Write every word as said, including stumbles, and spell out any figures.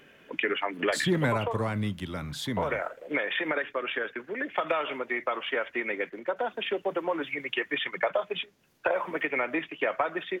ο κύριος Ανδρουλάκης. Σήμερα προανήγγυλαν. Σήμερα. Ωραία. Ναι, σήμερα έχει παρουσία στη Βουλή. Φαντάζομαι ότι η παρουσία αυτή είναι για την κατάθεση. Οπότε, μόλις γίνει και επίσημη κατάθεση, θα έχουμε και την αντίστοιχη απάντηση